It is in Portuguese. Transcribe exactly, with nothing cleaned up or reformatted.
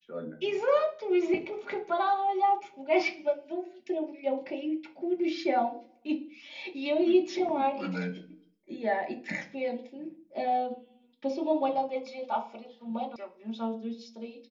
olha. Exato, mas é que eu fiquei parada a olhar, porque o gajo que mandou um trambolhão caiu e tocou no chão. E, e eu ia te chamar, e de Mané. repente, yeah, e de repente hum, passou uma molhada de gente à frente do mano, já vimos já os dois distraídos.